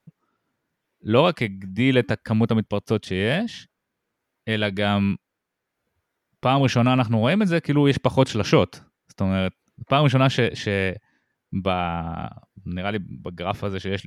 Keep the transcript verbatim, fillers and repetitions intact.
לא רק הגדיל את הכמות המתפרצות שיש, אלא גם פעם ראשונה אנחנו רואים את זה, כאילו יש פחות שלשות. זאת אומרת, פעם ראשונה ש... ש... ב... נראה לי בגרף הזה שיש